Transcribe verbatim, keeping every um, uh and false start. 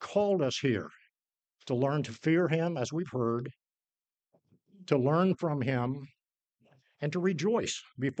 called us here to learn to fear him, as we've heard, to learn from him, and to rejoice before